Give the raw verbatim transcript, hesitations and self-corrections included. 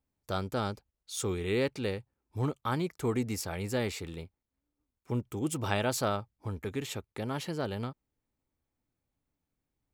तांतांत सोयरे येतले म्हूण आनीक थोडीं दिसाळीं जाय आशिल्लीं, पूण तूंच भायर आसा म्हणटकीर शक्य नाशें जालें ना.